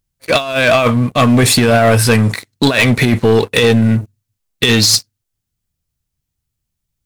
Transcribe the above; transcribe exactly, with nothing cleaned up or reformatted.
I, I'm I'm with you there. I think letting people in is